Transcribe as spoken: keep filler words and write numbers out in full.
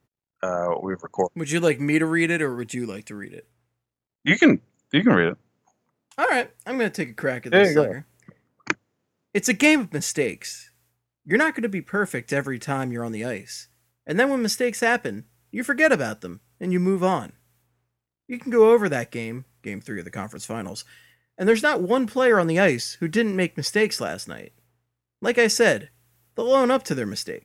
uh, we've recorded. Would you like me to read it, or would you like to read it? You can. You can read it. All right, I'm gonna take a crack at this sucker. It's a game of mistakes. You're not going to be perfect every time you're on the ice. And then when mistakes happen, you forget about them, and you move on. You can go over that game, game three of the conference finals, and there's not one player on the ice who didn't make mistakes last night. Like I said, they'll own up to their mistakes.